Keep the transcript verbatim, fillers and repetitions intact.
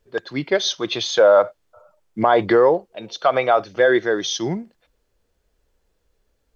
the Tweakers, which is uh, my girl, and it's coming out very, very soon.